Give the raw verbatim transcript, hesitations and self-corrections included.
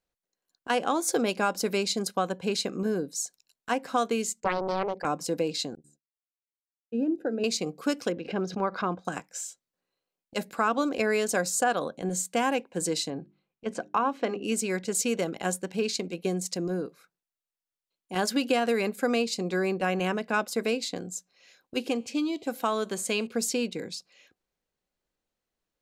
I also make observations while the patient moves. I call these dynamic observations. The information quickly becomes more complex. If problem areas are subtle in the static position, it's often easier to see them as the patient begins to move. As we gather information during dynamic observations, we continue to follow the same procedures,